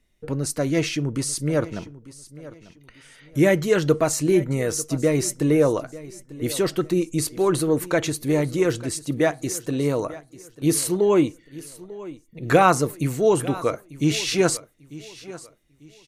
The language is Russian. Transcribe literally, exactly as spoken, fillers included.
по-настоящему бессмертным. И одежда последняя с тебя истлела. И все, что ты использовал в качестве одежды, с тебя истлело. И слой газов и воздуха исчез.